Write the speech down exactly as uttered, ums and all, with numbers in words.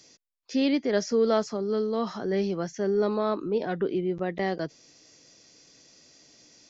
ކީރިތި ރަސޫލާ ﷺ މި އަޑު އިވިވަޑައިގަތުމުގެ